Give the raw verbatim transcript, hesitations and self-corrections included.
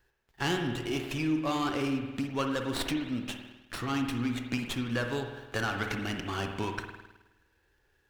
And if you are a B one level student trying to reach B two level, then I recommend my book.